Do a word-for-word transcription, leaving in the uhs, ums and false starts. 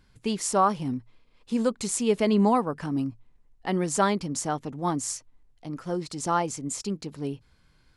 The thief saw him. He looked to see if any more were coming, and resigned himself at once, and closed his eyes instinctively.